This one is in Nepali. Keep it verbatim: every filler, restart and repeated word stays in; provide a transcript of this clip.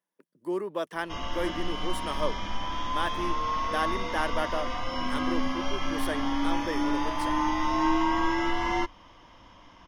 गोरु बथान गइदिनुहोस् न हौ, माथि दालिमटारबाट हाम्रो फुपू गोसाई आउँदै हुनुहुन्छ।